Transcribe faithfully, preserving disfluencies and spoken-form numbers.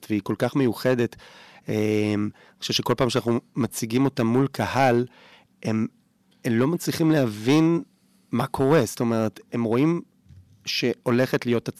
והיא כל כך מיוחדת. אני חושב שכל פעם שאנחנו מציגים אותה מול קהל, הם, הם לא מצליחים להבין מה קורה, זאת אומרת, הם רואים שהולכת להיות